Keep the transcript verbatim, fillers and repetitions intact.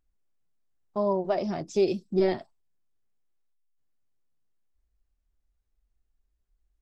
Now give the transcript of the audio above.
Ồ vậy hả chị? Dạ.